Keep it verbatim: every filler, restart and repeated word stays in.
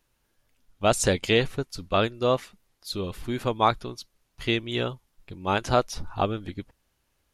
Was Herr Graefe zu Baringdorf zur Frühvermarktungsprämie gemeint hat, haben wir geprüft.